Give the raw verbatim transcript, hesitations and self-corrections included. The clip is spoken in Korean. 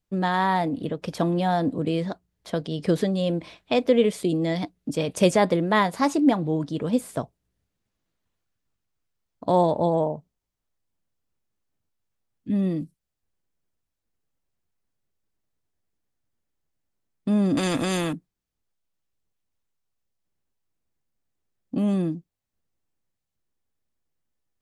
만 이렇게 정년 우리 서- 저기 교수님 해드릴 수 있는 이제 제자들만 사십 명 모으기로 했어. 어, 어, 음, 음, 음, 음, 음,